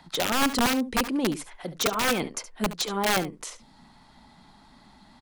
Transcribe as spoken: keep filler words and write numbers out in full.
A giant among pygmies. A giant. A giant.